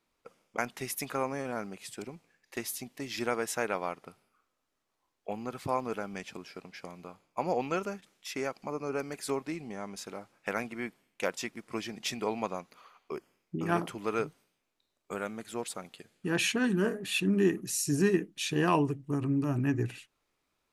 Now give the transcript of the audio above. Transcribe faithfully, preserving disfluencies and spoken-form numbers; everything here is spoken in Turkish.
Ben testing alanına yönelmek istiyorum. Testing'de Jira vesaire vardı. Onları falan öğrenmeye çalışıyorum şu anda. Ama onları da şey yapmadan öğrenmek zor değil mi ya mesela? Herhangi bir gerçek bir projenin içinde olmadan ö- öyle Ya tool'ları öğrenmek zor sanki. ya şöyle şimdi sizi şeye aldıklarında nedir?